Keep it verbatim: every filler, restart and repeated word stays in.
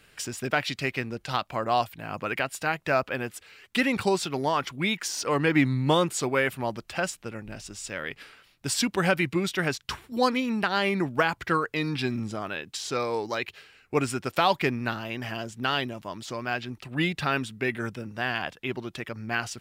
They've actually taken the top part off now, but it got stacked up and it's getting closer to launch, weeks or maybe months away from all the tests that are necessary. The Super Heavy booster has twenty-nine Raptor engines on it. So like, what is it? The Falcon nine has nine of them. So imagine three times bigger than that, able to take a massive